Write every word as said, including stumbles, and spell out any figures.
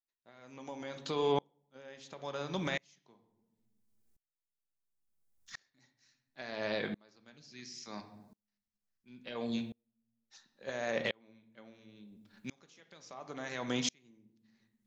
Ah, no momento, eh, a gente está morando no México. É mais ou menos isso. É um, é, é um, é um... Nunca tinha pensado, né, realmente